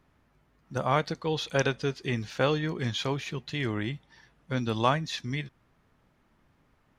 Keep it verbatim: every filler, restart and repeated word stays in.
The articles edited in "Value in Social Theory" underline Smith's